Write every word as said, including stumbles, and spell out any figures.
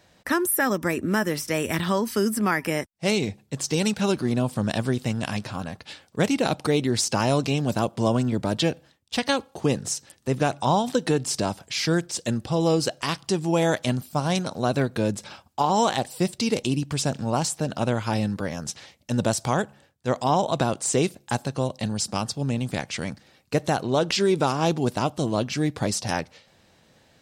Come celebrate Mother's Day at Whole Foods Market. Hey, it's Danny Pellegrino from Everything Iconic. Ready to upgrade your style game without blowing your budget? Check out Quince. They've got all the good stuff, shirts and polos, activewear, and fine leather goods, all at fifty to eighty percent less than other high-end brands. And the best part? They're all about safe, ethical, and responsible manufacturing. Get that luxury vibe without the luxury price tag.